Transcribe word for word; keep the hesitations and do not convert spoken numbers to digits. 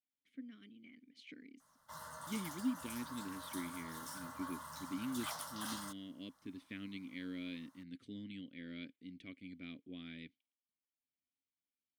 for non-unanimous juries. Yeah, he really dives into the history here, you know, through the through the English common law up to the founding era and the colonial era, in talking about why